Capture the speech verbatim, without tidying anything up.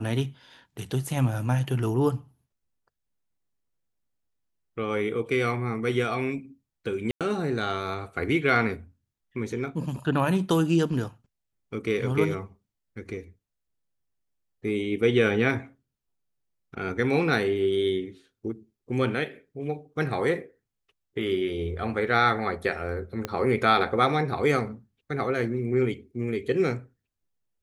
này đi, để tôi xem mà mai tôi lưu luôn. Rồi ok ông, à, bây giờ ông tự nhớ hay là phải viết ra này? Mình sẽ nói. Cứ nói đi, tôi ghi âm được. Ok ok Nói luôn đi. không? Ok. Thì bây giờ nhá, à, cái món này của, của mình đấy, món bánh hỏi ấy, thì ông phải ra ngoài chợ, ông hỏi người ta là có bán bánh hỏi không. Bánh hỏi là nguyên liệu nguyên liệu chính mà.